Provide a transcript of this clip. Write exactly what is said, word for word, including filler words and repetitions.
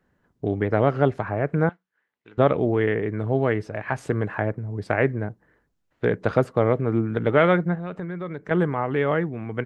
وبيتوغّل في حياتنا لدر وإن هو يس يحسّن من حياتنا ويساعدنا في اتخاذ قراراتنا ل لدرجة إن إحنا دلوقتي بنقدر نتكلّم مع الAI وما